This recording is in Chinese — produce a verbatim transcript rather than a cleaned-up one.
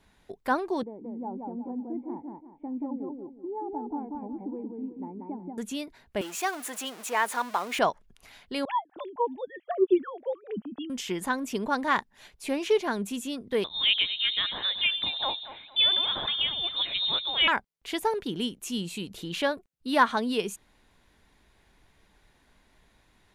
港股的医药相关资产，上周五医药板块同时位居南向资金、北向资金加仓榜首。另外，从公布的三季度公募基金持仓情况看，全市场基金对二持仓比例继续提升，医药行业。